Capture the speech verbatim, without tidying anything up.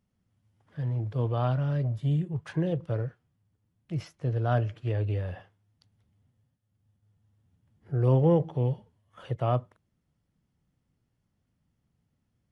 यानी दोबारा जी उठने पर इस्तिदलाल किया गया है। लोगों को खिताब